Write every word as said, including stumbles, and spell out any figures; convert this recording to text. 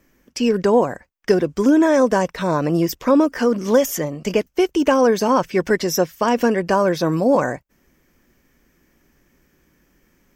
To your door. Go to Blue Nile dot com and use promo code LISTEN to get fifty dollars off your purchase of five hundred dollars or more.